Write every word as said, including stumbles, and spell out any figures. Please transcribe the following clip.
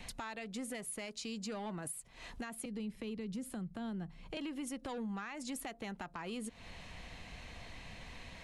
para dezessete idiomas. Nascido em Feira de Santana, ele visitou mais de setenta países